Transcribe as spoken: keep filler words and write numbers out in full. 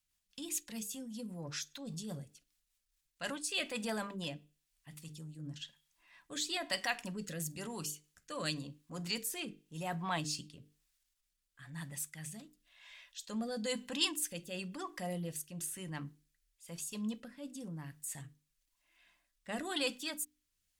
и спросил его, что делать. «Поручи это дело мне», – ответил юноша. «Уж я-то как-нибудь разберусь, кто они, мудрецы или обманщики». А надо сказать, что молодой принц, хотя и был королевским сыном, совсем не походил на отца. Король-отец